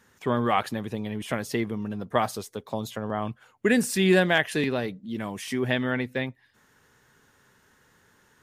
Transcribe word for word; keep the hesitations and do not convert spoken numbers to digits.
throwing rocks and everything, and he was trying to save him, and in the process, the clones turn around. We didn't see them actually, like, you know, shoot him or anything.